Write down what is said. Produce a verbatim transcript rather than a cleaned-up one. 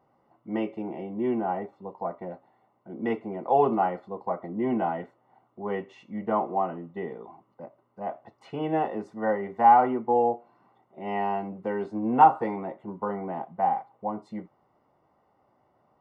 making a new knife look like a, making an old knife look like a new knife, which you don't want to do. That, that patina is very valuable, and there's nothing that can bring that back. Once you